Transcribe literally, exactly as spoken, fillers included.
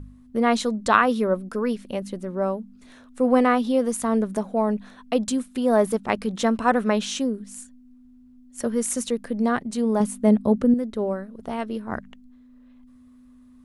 "Then I shall die here of grief," answered the roe, "for when I hear the sound of the horn, I do feel as if I could jump out of my shoes." So his sister could not do less than open the door with a heavy heart.